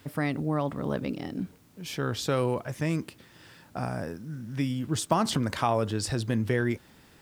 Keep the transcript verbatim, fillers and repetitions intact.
different world we're living in. Sure. So I think uh, the response from the colleges has been very